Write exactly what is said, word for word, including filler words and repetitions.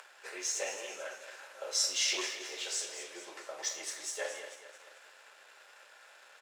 христианина, священника, я сейчас имею в виду, потому что есть христиане